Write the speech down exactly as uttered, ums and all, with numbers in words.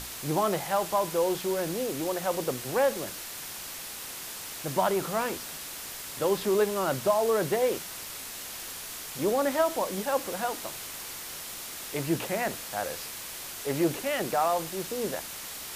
You want to help out those who are in need. You want to help out the brethren, the body of Christ, those who are living on a dollar a day. You want to help you help help them. If you can, that is. If you can, God obviously sees that.